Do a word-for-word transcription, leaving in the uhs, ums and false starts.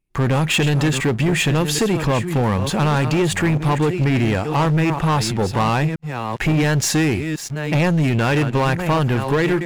Production and distribution of City Club forums on IdeaStream Public Media are made possible by P N C and the United Black Fund of Greater